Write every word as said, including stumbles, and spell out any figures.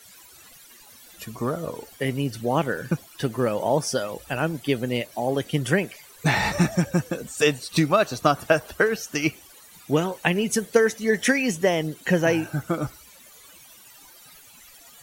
to grow. It needs water to grow also, and I'm giving it all it can drink. it's, it's too much. It's not that thirsty. Well, I need some thirstier trees then, because I...